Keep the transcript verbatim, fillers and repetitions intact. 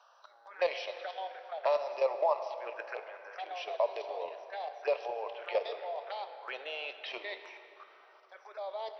nations, and their wants will determine the future of the world. Therefore, together, we need to